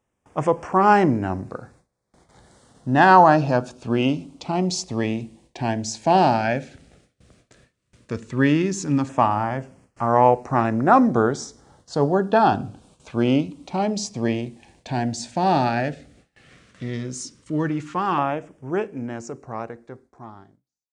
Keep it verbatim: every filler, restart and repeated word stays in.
of a prime number. Now I have three times three times five. The threes and the five are all prime numbers, so we're done. three times three times five is forty-five, written as a product of primes.